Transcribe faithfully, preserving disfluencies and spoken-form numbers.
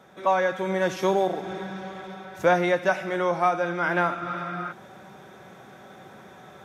الوقاية من الشرور فهي تحمل هذا المعنى.